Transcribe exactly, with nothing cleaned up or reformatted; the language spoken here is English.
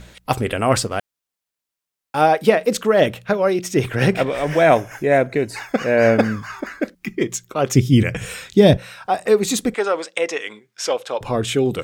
I've made an arse of that. Uh, yeah, it's Greg. How are you today, Greg? I'm, I'm well. Yeah, I'm good. Um... good. Glad to hear it. Yeah, uh, it was just because I was editing Soft Top Hard Shoulder.